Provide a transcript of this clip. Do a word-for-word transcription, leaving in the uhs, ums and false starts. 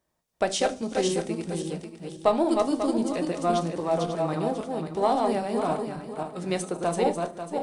Подчеркнутые витые ноги помогут выполнить этот важный поворотный маневр плавно и аккуратно, вместо того,